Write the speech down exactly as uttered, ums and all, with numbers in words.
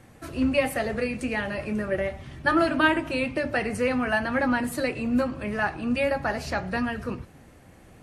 India celebrate ചെയ്യാണ് ഇന്നിവിടെ. നമ്മൾ ഒരുപാട് കേട്ട് പരിചയമുള്ള, നമ്മുടെ മനസ്സിൽ ഇന്നും ഉള്ള ഇന്ത്യയുടെ പല ശബ്ദങ്ങൾക്കും